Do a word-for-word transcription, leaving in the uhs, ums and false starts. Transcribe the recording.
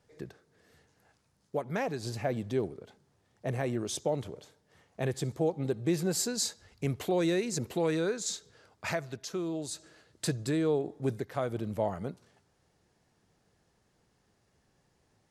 What matters is how you deal with it and how you respond to it. And it's important that businesses, employees, employers have the tools to deal with the COVID environment.